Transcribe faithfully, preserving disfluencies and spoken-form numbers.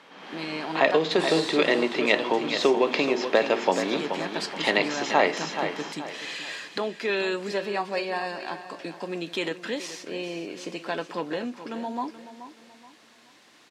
I also don't do anything at home, so walking is better for me. Can exercise. Donc, euh, vous avez envoyé un, un communiqué de presse et c'était quoi le problème pour le moment?